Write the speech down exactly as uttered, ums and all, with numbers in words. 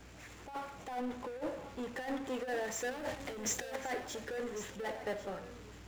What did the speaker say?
Pak Thong Ko, Ikan Tiga Rasa and Stir Fried Chicken with Black Pepper.